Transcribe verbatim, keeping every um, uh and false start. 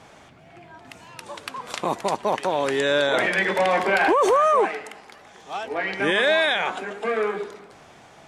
Oh, yeah. What do you think about that? Woohoo! Right. Yeah.